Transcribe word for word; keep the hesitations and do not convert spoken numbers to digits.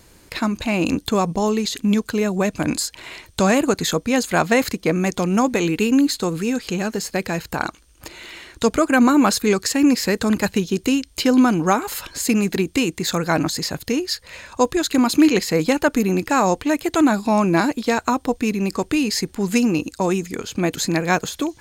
Campaign to Abolish Nuclear Weapons, το έργο της οποίας βραβεύτηκε με το Νόμπελ Ειρήνης το δύο χιλιάδες δεκαεπτά. Το πρόγραμμά μας φιλοξένησε τον καθηγητή Tilman Ruff, συνιδρυτή της οργάνωσης αυτής, ο οποίος και μας μίλησε για τα πυρηνικά όπλα και τον αγώνα για αποπυρηνικοποίηση που δίνει ο ίδιος με τους συνεργάτες του